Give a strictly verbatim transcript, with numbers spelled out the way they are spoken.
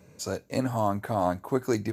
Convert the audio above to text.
in Hong Kong quickly